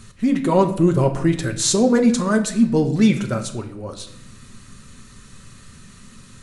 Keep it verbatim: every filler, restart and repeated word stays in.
He'd gone through the pretense so many times he believed that's what he was.